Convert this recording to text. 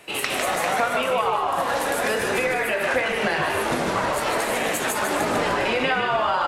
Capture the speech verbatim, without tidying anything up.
from you all, the spirit of Christmas. You know, uh,